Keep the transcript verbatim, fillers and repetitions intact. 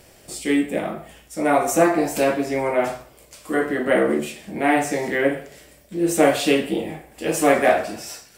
straight down. So now the second step is you want to grip your beverage nice and good. Just start shaking it, just like that. Just